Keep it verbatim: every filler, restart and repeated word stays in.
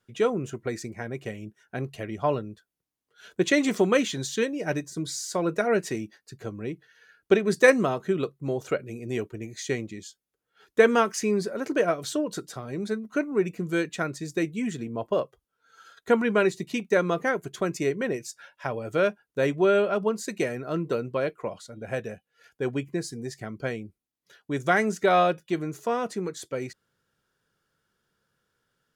Jones replacing Hannah Kane and Kerry Holland. The change in formation certainly added some solidarity to Cymru, but it was Denmark who looked more threatening in the opening exchanges. Denmark seems a little bit out of sorts at times and couldn't really convert chances they'd usually mop up. Cymru managed to keep Denmark out for twenty-eight minutes, however, they were once again undone by a cross and a header, their weakness in this campaign, with Vangsgaard given far too much space